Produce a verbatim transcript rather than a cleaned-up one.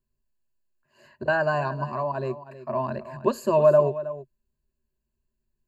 لا لا يا عم، حرام عليك حرام عليك. بص هو لو